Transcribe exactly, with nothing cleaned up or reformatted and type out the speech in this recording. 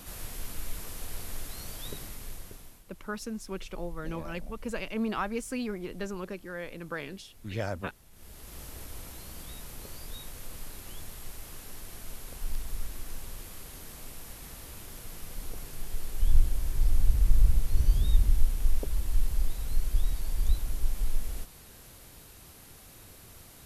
The person switched over. No, yeah. like what? Because I, I mean, obviously, you're, it doesn't look like you're in a branch. Yeah. But...